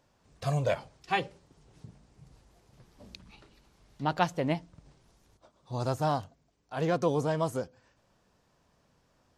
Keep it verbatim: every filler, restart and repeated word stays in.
頼んだよ。はい、任せてね。和田さん、ありがとうございます。